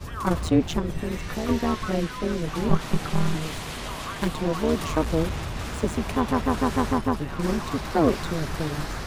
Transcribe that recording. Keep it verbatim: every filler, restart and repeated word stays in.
Our two champions claimed our playthrough with lucky cries, and to avoid trouble, Sissy Cat promoted throw it to her friends.